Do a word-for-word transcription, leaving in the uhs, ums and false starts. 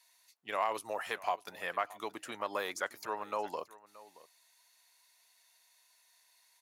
You know, I was more hip-hop than him. I could go between my legs. I could throw a no-look.